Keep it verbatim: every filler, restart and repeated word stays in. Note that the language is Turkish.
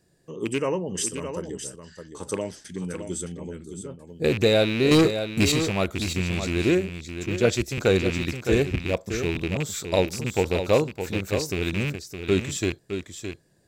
ödül alamamıştır ödül Antalya'da. Antalya'da. Katılan filmleri göz önüne alındığında. Ve değerli, değerli Yeşilçam Arkeolojisi dinleyicileri, Tuncay Çetinkaya ile birlikte yapmış olduğumuz Altın Portakal Film Festivali'nin öyküsü. öyküsü.